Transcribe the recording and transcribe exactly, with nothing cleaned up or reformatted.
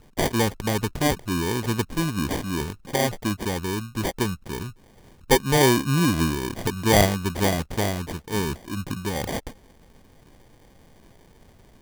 left by the cartwheels of the previous year crossed each other distinctly, but no new wheels had dragged the dry clouds of earth into dust.